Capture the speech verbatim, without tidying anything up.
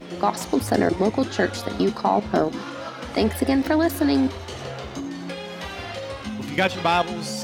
gospel-centered local church that you call home. Thanks again for listening. If you got your Bibles,